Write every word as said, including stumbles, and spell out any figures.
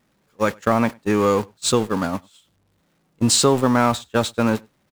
electronic duo Silvermouse. In Silvermouse, Justin